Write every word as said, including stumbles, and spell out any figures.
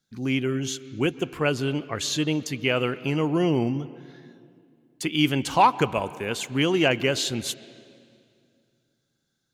leaders with the president are sitting together in a room to even talk about this, really, I guess, since